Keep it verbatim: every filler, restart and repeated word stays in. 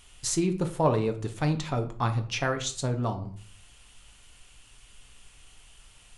perceived the folly of the faint hope I had cherished so long.